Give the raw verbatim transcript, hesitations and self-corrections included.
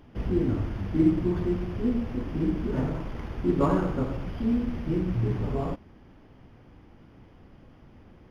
いいな、立法していって、立法が、いい場合だったら、立法が、